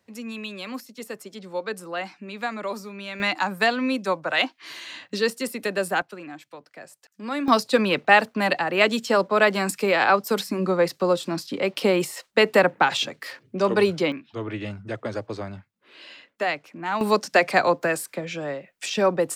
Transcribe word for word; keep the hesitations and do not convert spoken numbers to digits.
Medzi nimi nemusíte sa cítiť vôbec zle, my vám rozumieme a veľmi dobre, že ste si teda zapli náš podcast. Mojím hosťom je partner a riaditeľ poradenskej a outsourcingovej spoločnosti eCase Peter Pašek. Dobrý Dobrý deň. Dobrý deň, ďakujem za pozvanie. Tak, na úvod taká otázka, že všeobecne